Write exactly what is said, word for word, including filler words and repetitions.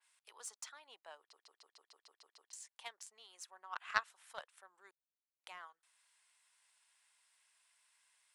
It was a tiny boat. Kemp's knees were not half a foot from Ruth's gown.